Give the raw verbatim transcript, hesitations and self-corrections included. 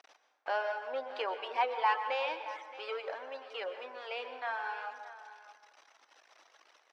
Ờ, mình kiểu bị hay bị lạc đấy. Ví dụ như mình kiểu mình lên uh,